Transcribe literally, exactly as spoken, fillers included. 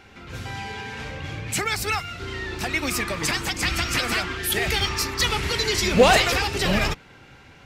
출발했습니다. 달리고 있을 겁니다. 장상 장상 장상. 손가락 진짜 바쁘거든요 지금. What?